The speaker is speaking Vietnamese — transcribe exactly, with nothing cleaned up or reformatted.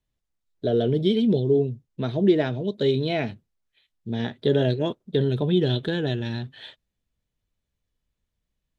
là là nó dí ý mù luôn, mà không đi làm không có tiền nha. Mà cho nên là có cho nên là có mấy đợt á là là